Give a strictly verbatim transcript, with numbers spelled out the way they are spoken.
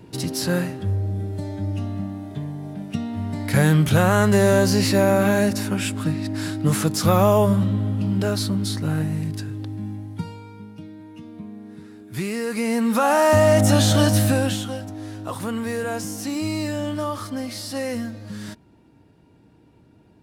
Die Zeit. Kein Plan, der Sicherheit verspricht, nur Vertrauen, das uns leitet. Wir gehen weiter Schritt für Schritt, auch wenn wir das Ziel noch nicht sehen.